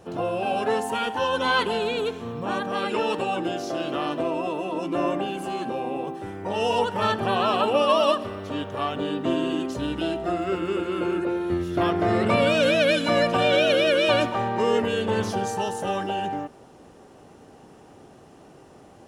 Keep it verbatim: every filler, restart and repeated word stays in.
通る瀬戸なりまたよどみしなのの水のお方を北に導く百里行き海にし注ぎ